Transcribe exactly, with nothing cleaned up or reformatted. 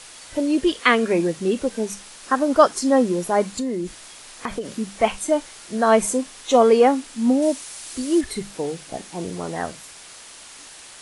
Can you be angry with me because, having got to know you as I do, I think you better, nicer, jollier, more beautiful than anyone else?